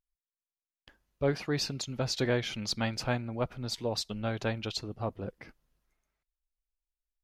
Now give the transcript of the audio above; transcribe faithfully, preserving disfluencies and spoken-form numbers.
Both recent investigations maintain the weapon is lost and no danger to the public.